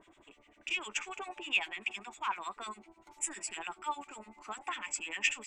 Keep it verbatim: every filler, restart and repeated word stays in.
只有初中毕业文凭的华罗庚自学了高中和大学数